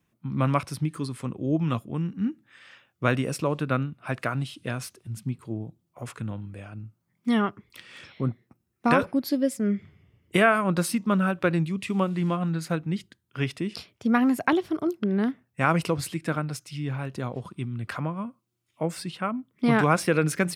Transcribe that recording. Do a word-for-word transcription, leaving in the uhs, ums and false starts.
man macht das Mikro so von oben nach unten, weil die S-Laute dann halt gar nicht erst ins Mikro aufgenommen werden. Ja. Und war da, auch gut zu wissen. Ja, und das sieht man halt bei den YouTubern, die machen das halt nicht richtig. Die machen das alle von unten, ne? Ja, aber ich glaube, es liegt daran, dass die halt ja auch eben eine Kamera auf sich haben. Ja. Und du hast ja dann das ganze